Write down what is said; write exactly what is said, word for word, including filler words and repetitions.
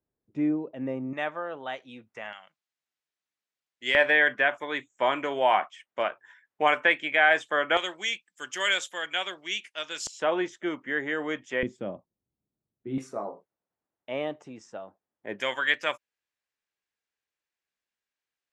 do, and they never let you down. Yeah, they are definitely fun to watch. But want to thank you guys for another week, for joining us for another week of the Sully Scoop. You're here with J-Cell, B-Cell, and T-Cell. And don't forget to